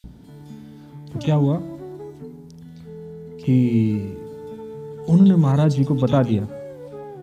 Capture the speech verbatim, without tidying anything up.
तो क्या हुआ कि उन्होंने महाराज जी को बता दिया